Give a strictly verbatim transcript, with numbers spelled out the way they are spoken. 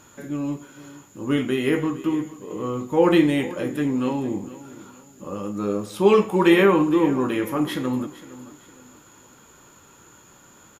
you know, will be able to uh, coordinate, I think, no, uh, the soul கூடயே வந்து உங்களுடைய ஃபங்க்ஷனை வந்து